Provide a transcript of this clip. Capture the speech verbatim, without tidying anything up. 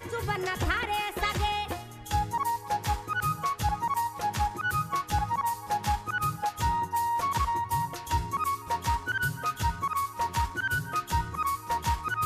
जुबन थारे सगे